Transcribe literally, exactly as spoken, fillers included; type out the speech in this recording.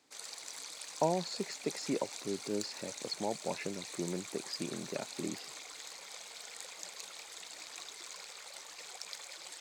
All six taxi operators have a small portion of premium taxi in their fleet.